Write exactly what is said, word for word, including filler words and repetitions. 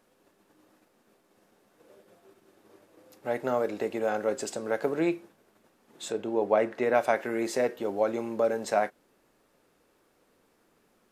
Right now it will take you to Android system recovery. So do a wipe data factory reset, your volume buttons act